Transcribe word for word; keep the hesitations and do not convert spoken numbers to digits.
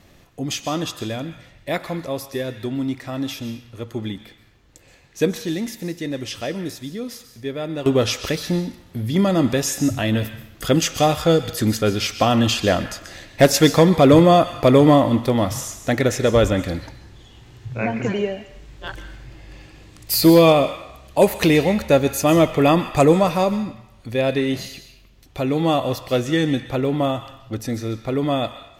um Spanisch zu lernen. Er kommt aus der Dominikanischen Republik. Sämtliche Links findet ihr in der Beschreibung des Videos. Wir werden darüber sprechen, wie man am besten eine Fremdsprache bzw. Spanisch lernt. Herzlich willkommen, Paloma, Paloma und Thomas. Danke, dass ihr dabei sein könnt. Danke, Danke dir. Zur Aufklärung, da wir zweimal Paloma haben, werde ich Paloma aus Brasilien mit Paloma bzw. Paloma